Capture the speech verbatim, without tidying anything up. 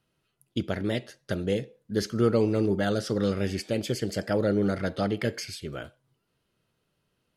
I permet, també, d'escriure una novel·la sobre la resistència sense caure en una retòrica excessiva.